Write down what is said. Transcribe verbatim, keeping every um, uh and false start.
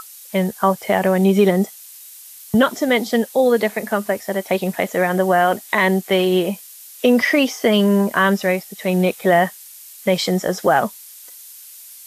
in Aotearoa, New Zealand. Not to mention all the different conflicts that are taking place around the world and the increasing arms race between nuclear nations as well.